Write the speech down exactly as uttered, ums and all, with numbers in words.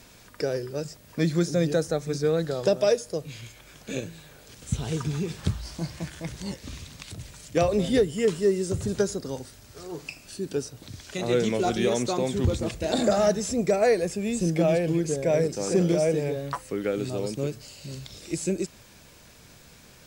Geil, was? Ich wusste noch nicht, dass da Friseure gab. Da beißt er. Zeigen. Ja, und hier, hier, hier, hier ist er viel besser drauf. Oh. Viel besser. Kennt ihr die Platten, die armen Stormtroopers auf der? Ja, die sind geil. Also wie ist geil, gut, ist geil. Die sind lustig, ja. Voll geiles Sound. Ist, ist